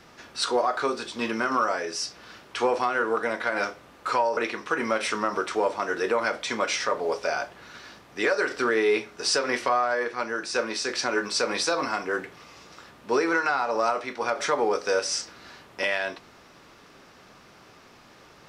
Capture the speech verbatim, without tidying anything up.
Squat codes that you need to memorize. twelve hundred we're going to kind of call, but you can pretty much remember twelve hundred. They don't have too much trouble with that. The other three, the seventy-five hundred, seventy-six hundred, and seventy-seven hundred, believe it or not, a lot of people have trouble with this, and